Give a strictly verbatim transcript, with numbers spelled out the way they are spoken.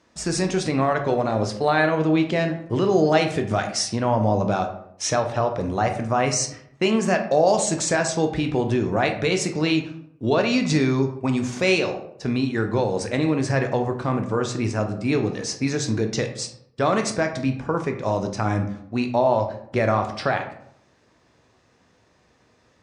It's this interesting article when I was flying over the weekend. A little life advice. You know I'm all about self-help and life advice. Things that all successful people do, right? Basically, what do you do when you fail to meet your goals? Anyone who's had to overcome adversity has had to deal with this. These are some good tips. Don't expect to be perfect all the time. We all get off track.